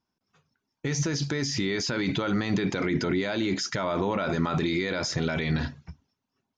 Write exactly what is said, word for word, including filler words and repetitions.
Esta especie es habitualmente territorial y excavadora de madrigueras en la arena.